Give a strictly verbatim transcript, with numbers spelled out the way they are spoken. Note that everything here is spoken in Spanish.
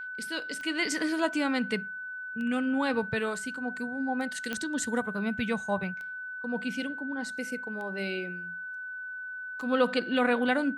Esto es que es relativamente no nuevo, pero sí como que hubo momentos que no estoy muy segura porque a mí me pilló joven. Como que hicieron como una especie como de... Como lo que lo regularon